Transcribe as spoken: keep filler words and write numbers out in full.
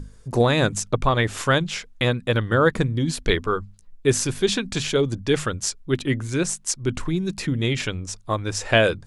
Glance upon a French and an American newspaper is sufficient to show the difference which exists between the two nations on this head.